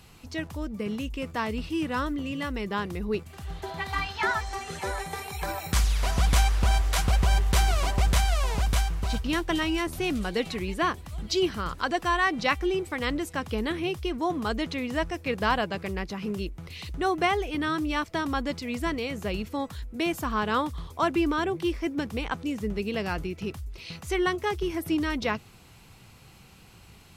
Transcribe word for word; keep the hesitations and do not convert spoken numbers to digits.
Teacher को दिल्ली के तारीखी रामलीला मैदान में हुई। चिटियां कलाइयां से मदर टेरेसा। जी हाँ, अदाकारा जैकलीन फर्नांडिस का कहना है कि वो मदर टेरेसा का किरदार अदा करना चाहेंगी। नोबेल इनाम याफ्ता मदर टेरेसा ने ज़ईफों, बेसहाराओं और बीमारों की खिदमत में अपनी जिंदगी लगा दी थी। श्रीलंका की हसीना जैक